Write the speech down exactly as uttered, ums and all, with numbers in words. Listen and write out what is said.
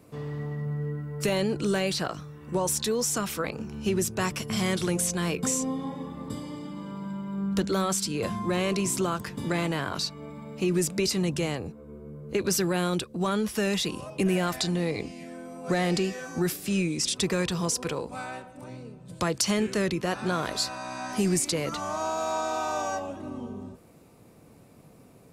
Then later, while still suffering, he was back handling snakes. But last year, Randy's luck ran out. He was bitten again. It was around one thirty in the afternoon. Randy refused to go to hospital. By ten thirty that night, he was dead.